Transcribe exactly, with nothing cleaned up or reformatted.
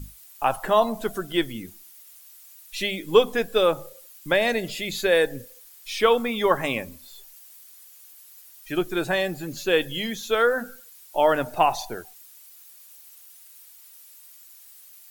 I've come to forgive you." She looked at the man and she said, "Show me your hands." She looked at his hands and said, "You, sir, are an imposter."